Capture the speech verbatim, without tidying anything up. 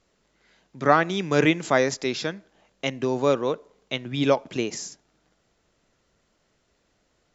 Brani Marine Fire Station Andover Road and Wheelock Place